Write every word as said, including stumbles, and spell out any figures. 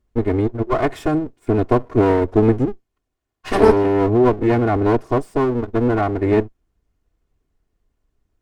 جميل. هو اكشن في نطاق آه، كوميدي. حلو. آه، هو بيعمل عمليات خاصة، ومن ضمن العمليات